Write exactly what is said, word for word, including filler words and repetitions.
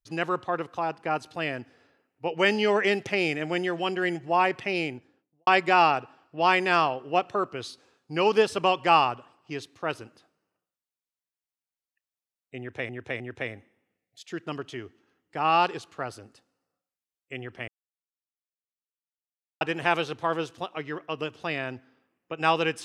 It's never a part of God's plan. But when you're in pain and when you're wondering why pain, why God, why now, what purpose, know this about God. He is present in your pain, your pain, your pain. It's truth number two. God is present in your pain. God didn't have it as a part of, his pl- of the plan, but now that it's